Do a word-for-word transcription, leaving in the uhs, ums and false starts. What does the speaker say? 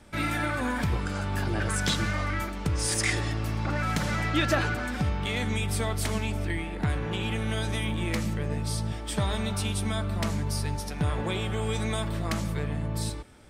僕は必ず君を救う。ゆうちゃん。Give me till twenty-three. I need another year for this. Trying to teach my common sense to not waver with my confidence.